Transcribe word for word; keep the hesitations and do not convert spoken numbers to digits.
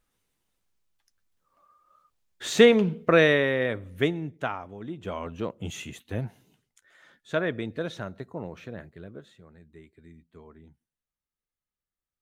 Sempre Ventavoli, Giorgio insiste, sarebbe interessante conoscere anche la versione dei creditori.